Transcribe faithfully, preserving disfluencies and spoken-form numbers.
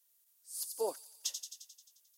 sport.